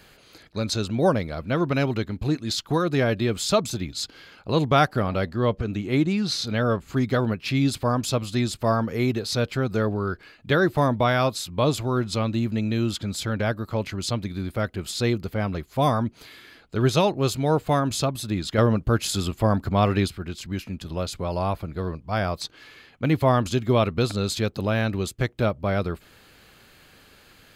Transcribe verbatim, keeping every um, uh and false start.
Glenn says, morning. I've never been able to completely square the idea of subsidies. A little background. I grew up in the eighties, an era of free government cheese, farm subsidies, farm aid, et cetera. There were dairy farm buyouts. Buzzwords on the evening news concerned agriculture with something to the effect of save the family farm. The result was more farm subsidies, government purchases of farm commodities for distribution to the less well-off, and government buyouts. Many farms did go out of business, yet the land was picked up by other